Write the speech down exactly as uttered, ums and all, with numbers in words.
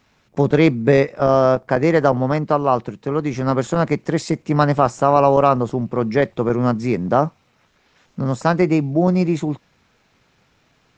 potrebbe eh, cadere da un momento all'altro. Te lo dice una persona che tre settimane fa stava lavorando su un progetto per un'azienda, nonostante dei buoni risultati